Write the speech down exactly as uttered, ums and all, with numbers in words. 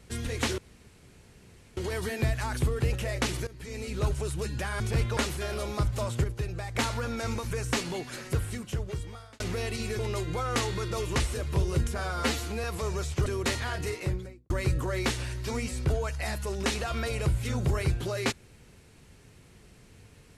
picture. Wearing that Oxford and khakis, the penny loafers with dime take-ons in them. My thoughts drifting back, I remember visible. The future was mine, ready to own the world, but those were simpler times. Never a student, I didn't make great grades. Three sport athlete, I made a few great plays.